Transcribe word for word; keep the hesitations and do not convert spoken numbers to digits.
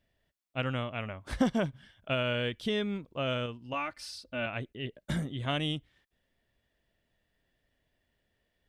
I don't know. I don't know. uh, Kim, uh, Lox, uh, Ihani.